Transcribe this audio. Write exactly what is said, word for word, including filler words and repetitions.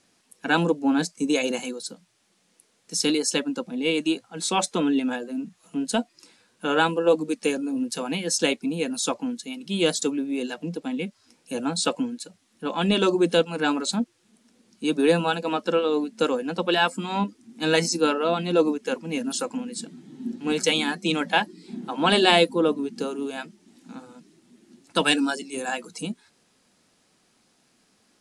राम्रो बोनस दिँदै आइरहेको छ। त्यसैले यसलाई पनि तपाईले यदि अलि सस्तो मूल्यमा हेर्नुहुन्छ र राम्रो लघुवित्त हेर्नुहुन्छ भने यसलाई पनि हेर्न सक्नुहुन्छ, यानी कि एसडब्ल्युबीएल लाई पनि तपाईले हेर्न सक्नुहुन्छ। र अन्य लघुवित्तहरु पनि राम्रो छन्। यो भिडियोमा भनेको मात्र लघुवित्तहरु होइन, तपाईले आफ्नो एनालाइसिस गरेर अन्य लघुवित्तहरु पनि हेर्न सक्नुहुनेछ। मैले चाहिँ यहाँ तीनवटा मलाई लागेको लघुवित्तहरु यहाँ तपाईहरुमा लिएर आएको थिएँ।